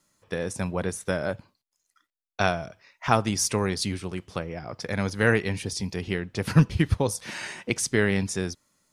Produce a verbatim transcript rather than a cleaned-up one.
this and what is the uh how these stories usually play out. And it was very interesting to hear different people's experiences.